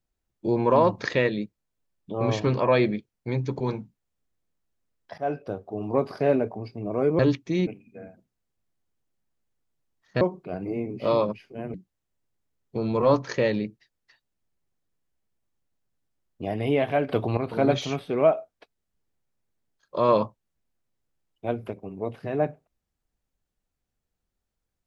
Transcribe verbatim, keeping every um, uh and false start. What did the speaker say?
ومرات خالي، ومش اه. من قرايبي، مين تكون؟ خالتك ومرات خالك ومش من قرايبك؟ خالتي. خ- يعني ايه؟ مش اه، مش فاهم. ومرات خالي. يعني هي خالتك ومرات خالك في ومش. نفس الوقت؟ اه. خالتك ومرات خالك.